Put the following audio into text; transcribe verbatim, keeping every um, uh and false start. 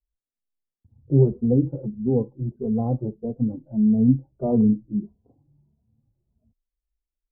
It was later absorbed into a larger settlement and named Garden East.